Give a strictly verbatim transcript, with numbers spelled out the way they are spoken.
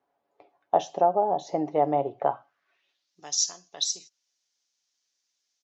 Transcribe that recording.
Es troba a Centreamèrica: vessant pacífic.